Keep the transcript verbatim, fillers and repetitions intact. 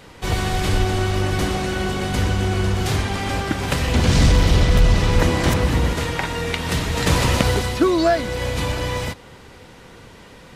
It's too late!